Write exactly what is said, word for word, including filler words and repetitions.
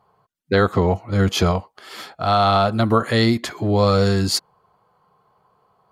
They're cool. They're chill. Uh, number eight was